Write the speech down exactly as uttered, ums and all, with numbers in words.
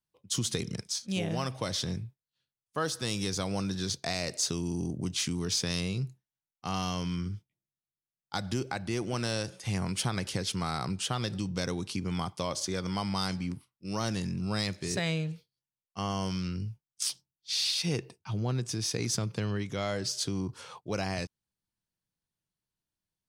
two statements. Yeah. Well, one, a question. First thing is I wanted to just add to what you were saying. Um, I do. I did want to. Damn, I'm trying to catch my. I'm trying to do better with keeping my thoughts together. My mind be running rampant. Same. Um, shit. I wanted to say something in regards to what I had.